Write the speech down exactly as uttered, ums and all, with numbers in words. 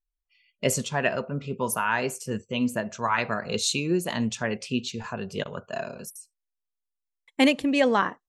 is to try to open people's eyes to the things that drive our issues and try to teach you how to deal with those. And it can be a lot.